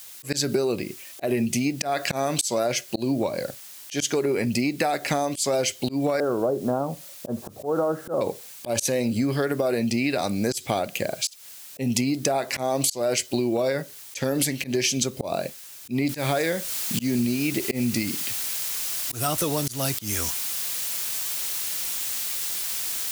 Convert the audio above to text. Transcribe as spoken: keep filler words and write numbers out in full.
visibility at indeed.com slash Blue Wire. Just go to indeed.com slash Blue Wire right now and support our show by saying you heard about Indeed on this podcast. Indeed.com slash Blue Wire. Terms and conditions apply. Need to hire? You need Indeed. Without the ones like you,